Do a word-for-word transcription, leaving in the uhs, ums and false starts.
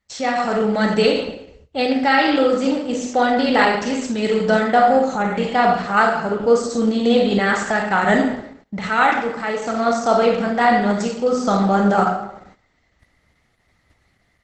व्याख्याहरूमध्ये ankylosing spondylitis मेरुदण्डको हड्डीका भागहरूको सुन्निने विनाशका कारण ढाड दुखाइसँग सबैभन्दा नजिकको सम्बन्ध।